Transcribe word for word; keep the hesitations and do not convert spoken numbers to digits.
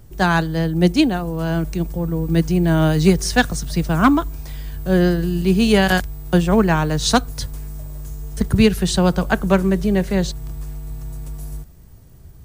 تاع المدينه وكي نقولوا مدينه جهه صفاقس بصفه عامه اللي هي مجعوله على الشط كبير في الشواطئ واكبر مدينه فيها